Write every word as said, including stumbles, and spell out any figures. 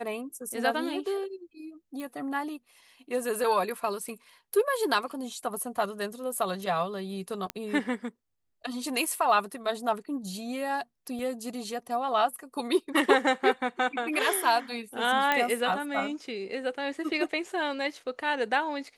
diferentes, assim, na vida Exatamente. e ia terminar ali. E às vezes eu olho e falo assim, tu imaginava quando a gente tava sentado dentro da sala de aula e, tu não, e a gente nem se falava, tu imaginava que um dia tu ia dirigir até o Alasca comigo? Muito engraçado isso, assim, de Ai, pensar, sabe? exatamente. Exatamente. Você fica pensando, né? Tipo, cara, da onde que